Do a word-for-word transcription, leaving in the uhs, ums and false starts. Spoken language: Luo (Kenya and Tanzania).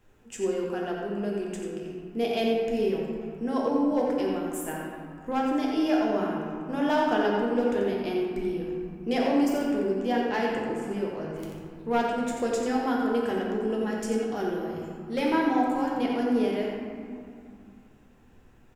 chwoyo kalabugno gi tunge. Ne en piyo, no owuok e wang' sa. Ruath ne iye owang', nolawo kalabugno to ne en piyo. Ne omiso tung dhiang' aeto ofuyo odhi. Ruath wichkuot ne omako ni kalabugno matin oloye. Le mamoko ne onyiere